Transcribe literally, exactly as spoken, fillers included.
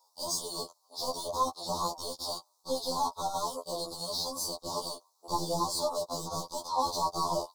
इसलिए यदि आप यहाँ देखें तो यह अमाइन एलिमिनेशन से पहले गलियासों में परिवर्तित हो जाता है।